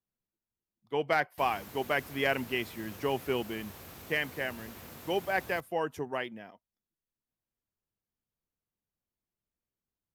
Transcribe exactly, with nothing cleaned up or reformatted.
Go back five. Go back to the Adam Gase years, Joe Philbin, Cam Cameron. Go back that far to right now.